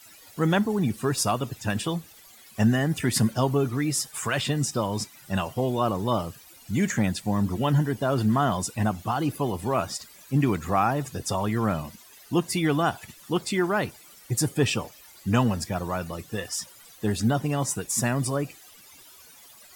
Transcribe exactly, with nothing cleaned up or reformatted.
Remember when you first saw the potential? And then, through some elbow grease, fresh installs, and a whole lot of love, you transformed one hundred thousand miles and a body full of rust into a drive that's all your own. Look to your left. Look to your right. It's official. No one's got a ride like this. There's nothing else that sounds like